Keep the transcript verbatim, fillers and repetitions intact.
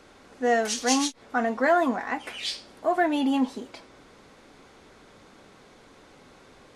the ring on a grilling rack over medium heat.